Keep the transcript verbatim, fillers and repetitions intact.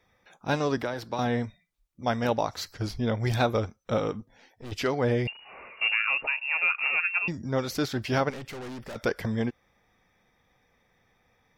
I know the guys by my mailbox because, you know, we have a, a H O A. You notice this? If you have an H O A, you've got that community